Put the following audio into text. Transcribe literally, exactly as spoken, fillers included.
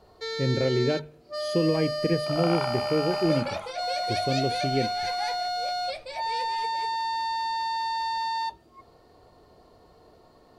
En realidad, solo hay tres modos de juego únicos, que son los siguientes.